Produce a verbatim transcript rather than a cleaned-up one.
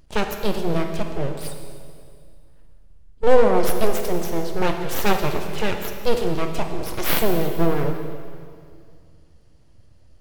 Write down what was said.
Cat eating their kittens. Numerous instances might be cited of cats eating their kittens as soon as born.